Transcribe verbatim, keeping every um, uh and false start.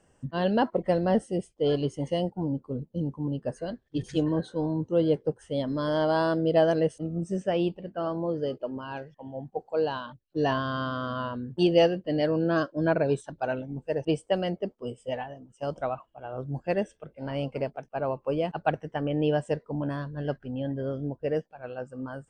Alma, porque Alma es este, licenciada en, comunico- en comunicación. Hicimos un proyecto que se llamaba Miradales. Entonces ahí tratábamos de tomar como un poco la, la idea de tener una, una revista para las mujeres. Tristemente, pues era demasiado trabajo para dos mujeres porque nadie quería participar o apoyar. Aparte también iba a ser como nada más la opinión de dos mujeres, para las demás